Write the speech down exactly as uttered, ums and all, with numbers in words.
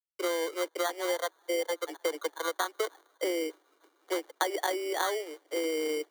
nuestro, nuestro año de, de récord histórico. Por lo tanto, eh, pues hay, hay, hay eh,